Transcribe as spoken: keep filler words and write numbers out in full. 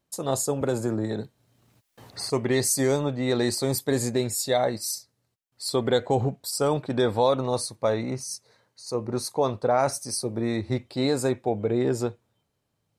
nossa nação brasileira, sobre esse ano de eleições presidenciais, sobre a corrupção que devora o nosso país, sobre os contrastes, sobre riqueza e pobreza,